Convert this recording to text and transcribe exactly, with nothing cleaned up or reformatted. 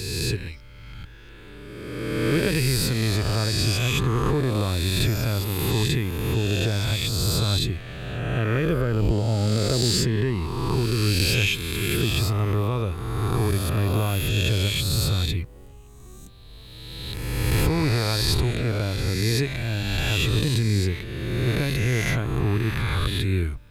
Sydney. Here's some music of Alex's actually recorded live in two thousand fourteen for the Jazz Action Society and made available on a double C D called The Ruby Sessions, which features a number of other recordings made live for the Jazz Action Society. Before we hear Alex talking about her music and how she got into music, we're going to hear a track called It Happened to You.